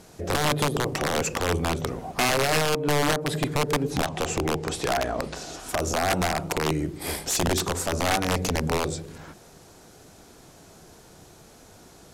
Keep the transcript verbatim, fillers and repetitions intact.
Da je to zdravo? To je skroz nezdravo. A jaja od japanskih pepelica? To su gluposti jaja od fazana, koji, sibirskog fazana, neke nebuloze.